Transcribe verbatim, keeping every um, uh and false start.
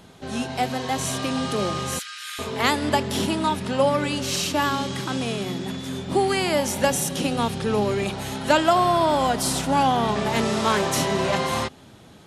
ye everlasting doors, and the King of glory shall come in. Who is this King of glory? The Lord strong and mighty,